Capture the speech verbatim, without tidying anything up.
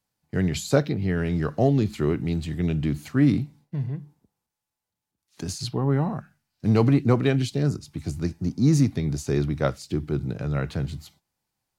You're in your second hearing, you're only through it, means you're going to do three. Mm-hmm. This is where we are. And nobody nobody understands this because the, the easy thing to say is we got stupid and, and our attention's